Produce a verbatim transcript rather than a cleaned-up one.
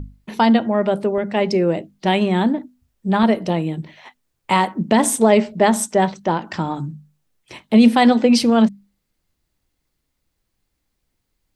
Find out more about the work I do at Diane, not at Diane, at best life best death dot com. Any final things you want to